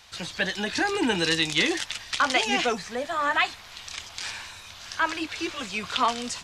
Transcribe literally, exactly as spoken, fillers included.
can spend it in the Kremlin than there is in you. I'm letting yeah. you both live, aren't I? How many people have you conned?